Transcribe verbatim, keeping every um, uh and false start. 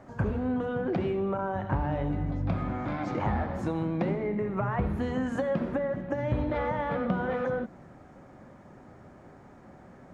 Couldn't believe my eyes. She had so many devices, everything that